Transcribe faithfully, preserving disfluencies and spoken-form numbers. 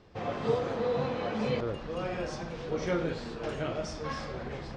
Evet. Kolay gelsin. Hoş geldiniz.